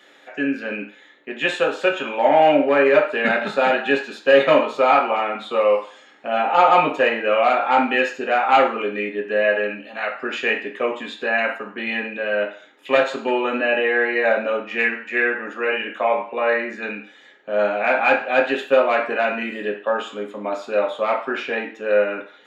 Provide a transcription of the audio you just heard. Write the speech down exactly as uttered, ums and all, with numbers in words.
And it's just a, such a long way up there. I decided just to stay on the sideline. So uh, I, I'm going to tell you, though, I, I missed it. I, I really needed that, and, and I appreciate the coaching staff for being uh, flexible in that area. I know Jared, Jared was ready to call the plays, and uh, I, I just felt like that I needed it personally for myself. So I appreciate uh,